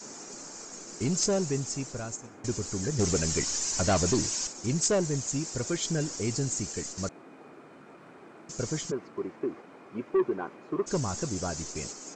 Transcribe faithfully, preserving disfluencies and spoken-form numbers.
Insolvency process ஈடுபட்டுள்ள நிறுவனங்கள், அதாவது இன்சால்வென்சி ப்ரொஃபஷனல் ஏஜென்சிகள் மற்றும் ப்ரொஃபஷனல்ஸ் குறித்து இப்போது நான் சுருக்கமாக விவாதிப்பேன்.